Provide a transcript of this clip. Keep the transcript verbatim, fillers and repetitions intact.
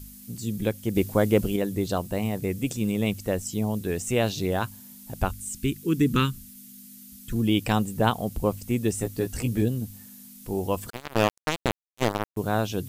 du Bloc québécois, Gabriel Desjardins, avait décliné l'invitation de C H G A à participer au débat. Tous les candidats ont profité de cette tribune pour offrir leur entourage